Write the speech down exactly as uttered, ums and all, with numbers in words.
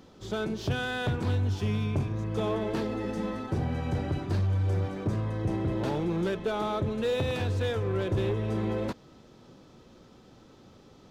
Sunshine when she's gone, only darkness every day.